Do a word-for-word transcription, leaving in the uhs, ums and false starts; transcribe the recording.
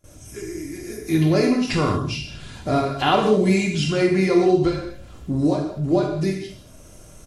in layman's terms, uh, out of the weeds maybe a little bit, what what the